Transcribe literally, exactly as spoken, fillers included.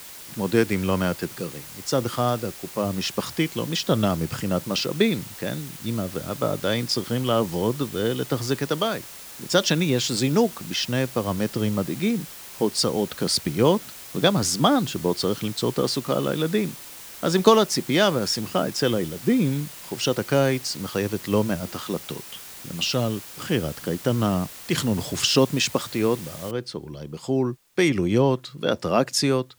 מודד עם לא מעט אתגרים. מצד אחד, הקופה המשפחתית לא משתנה מבחינת משאבים, כן? אמא ואבא עדיין צריכים לעבוד ולתחזק את הבית. מצד שני, יש זינוק בשני פרמטרים מדאיגים, הוצאות כספיות, וגם הזמן שבו צריך למצוא תעסוקה לילדים. אז עם כל הציפייה והשמחה אצל הילדים, חופשת הקיץ מחייבת לא מעט החלטות. למשל, בחירת קייטנה, תכנון חופשות משפחתיות בארץ או אולי בחול, פעילויות ואטרקציות,